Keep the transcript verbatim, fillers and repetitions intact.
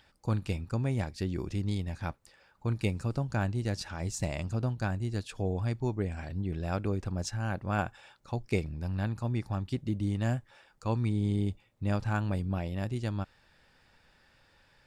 คนเก่งก็ไม่อยากจะอยู่ที่นี่นะครับคนเก่งเขาต้องการที่จะฉายแสงเขาต้องการที่จะโชว์ให้ผู้บริหารอยู่แล้วโดยธรรมชาติว่าเขาเก่งดังนั้นเขามีความคิดดีๆนะเขามีแนวทางใหม่ๆนะที่จะมา